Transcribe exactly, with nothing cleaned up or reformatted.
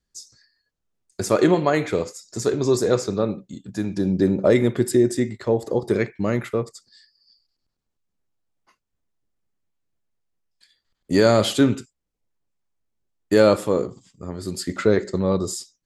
Es war immer Minecraft. Das war immer so das Erste. Und dann den, den, den eigenen P C jetzt hier gekauft, auch direkt Minecraft. Ja, stimmt. Ja, voll. Da haben wir es uns gecrackt, dann war das.